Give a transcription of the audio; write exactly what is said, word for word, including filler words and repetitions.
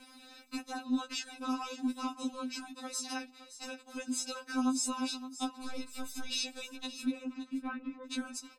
That luxury volume without the luxury price tag. Head to woodinstone dot com slash upgrade for free shipping and free returns.